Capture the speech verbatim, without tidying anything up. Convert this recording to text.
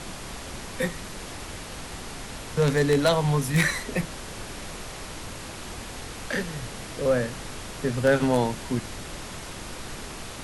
J'avais les larmes aux yeux. Ouais, c'est vraiment cool.